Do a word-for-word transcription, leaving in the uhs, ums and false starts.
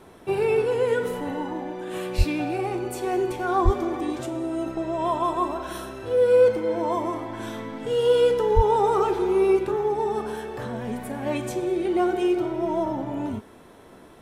音符是眼前跳动的烛火，一朵一朵一朵开在寂寥的冬。